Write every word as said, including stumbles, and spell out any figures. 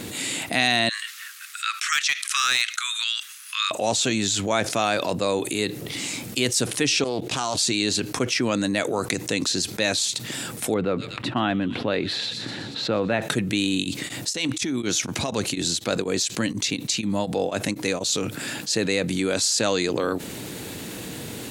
And uh, Project Fi at Google uh, also uses Wi-Fi, although it its official policy is it puts you on the network it thinks is best for the time and place. So that could be same too as Republic uses, by the way, Sprint and T- T-Mobile. I think they also say they have U S Cellular.